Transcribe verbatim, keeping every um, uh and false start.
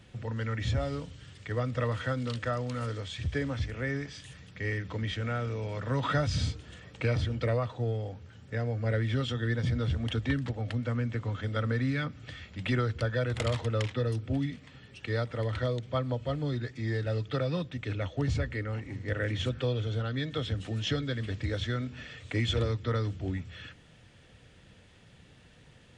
Pormenorizado, que van trabajando en cada uno de los sistemas y redes, que el comisionado Rojas, que hace un trabajo, digamos, maravilloso, que viene haciendo hace mucho tiempo, conjuntamente con Gendarmería, y quiero destacar el trabajo de la doctora Dupuy, que ha trabajado palmo a palmo, y de la doctora Dotti, que es la jueza que, no, que realizó todos los allanamientos en función de la investigación que hizo la doctora Dupuy.